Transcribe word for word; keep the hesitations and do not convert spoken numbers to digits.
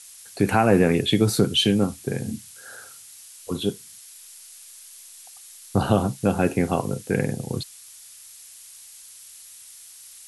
对他来讲也是一个损失呢。对，我觉啊，那还挺好的。对我